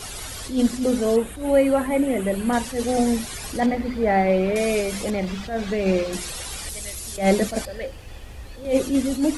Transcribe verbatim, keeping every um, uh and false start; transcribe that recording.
Incluso sube y baja el nivel del mar según las necesidades enérgicas de, de energía del departamento. Y, y eso es muy